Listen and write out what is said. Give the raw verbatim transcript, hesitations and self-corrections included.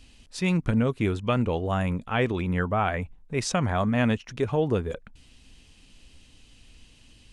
Seeing Pinocchio's bundle lying idly nearby, they somehow managed to get hold of it.